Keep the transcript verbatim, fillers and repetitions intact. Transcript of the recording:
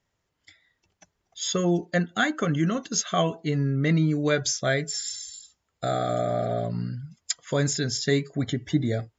So an icon, you notice how in many websites, um, for instance, take Wikipedia,